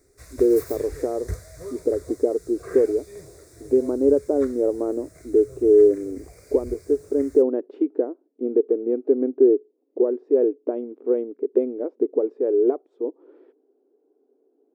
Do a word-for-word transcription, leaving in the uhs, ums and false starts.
de desarrollar y practicar tu historia, de manera tal, mi hermano, de que cuando estés frente a una chica, independientemente de cuál sea el time frame que tengas, de cuál sea el lapso,